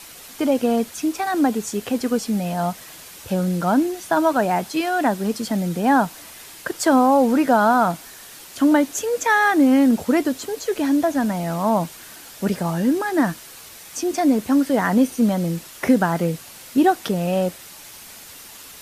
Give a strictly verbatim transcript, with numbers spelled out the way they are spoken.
들에게 칭찬 한마디씩 해주고 싶네요. 배운 건 써먹어야죠 라고 해주셨는데요. 그쵸, 우리가 정말 칭찬은 고래도 춤추게 한다잖아요. 우리가 얼마나 칭찬을 평소에 안 했으면 그 말을 이렇게